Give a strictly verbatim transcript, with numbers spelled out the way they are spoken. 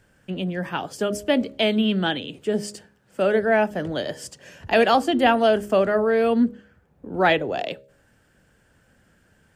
in your house. Don't spend any money. Just photograph and list. I would also download Photo Room right away.